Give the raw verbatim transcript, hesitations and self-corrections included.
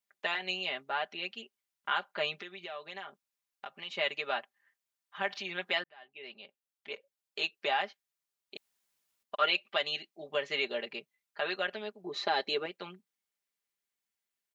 तय नहीं है। बात ये है कि आप कहीं पे भी जाओगे ना, अपने शहर के बाहर, हर चीज़ में प्याज़ डाल के देंगे। पे एक प्याज़ और एक पनीर ऊपर से रगड़ के। कभी-कभार तो मेरे को गुस्सा आती है, भाई तुम